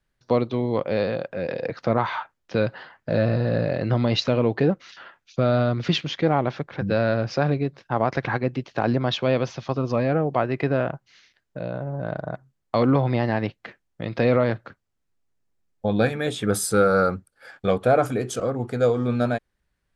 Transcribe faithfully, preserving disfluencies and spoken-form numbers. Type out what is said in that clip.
برضو آه، آه، اقترحت آه، ان هم يشتغلوا كده. فمفيش مشكلة على فكرة، ده سهل جدا. هبعت لك الحاجات دي تتعلمها شوية بس فترة صغيرة، وبعد كده آه، اقول لهم يعني عليك. انت ايه رأيك؟ والله ماشي، بس آه، لو تعرف الاتش ار وكده قول له ان انا